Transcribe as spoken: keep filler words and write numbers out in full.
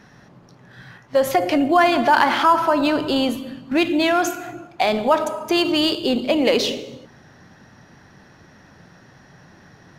The second way that I have for you is read news and watch T V in English.